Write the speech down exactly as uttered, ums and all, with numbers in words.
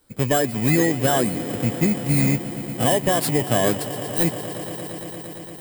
It provides real value, a complete view on all possible cards, and